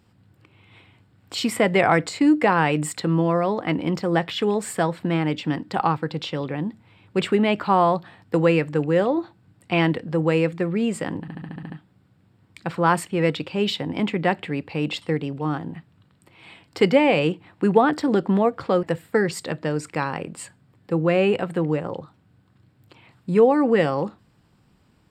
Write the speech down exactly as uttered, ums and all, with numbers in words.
She said there are two guides to moral and intellectual self-management to offer to children, which we may call the way of the will and the way of the reason. A Philosophy of Education, Introductory, page thirty-one. Today, we want to look more closely at the first of those guides, the way of the will. Your will